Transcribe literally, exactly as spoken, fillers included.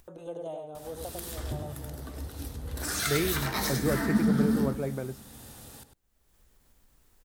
बिगड़ जाएगा वो सब नहीं होने वाला नहीं। जो अच्छी थी कंपनी में वर्क लाइफ बैलेंस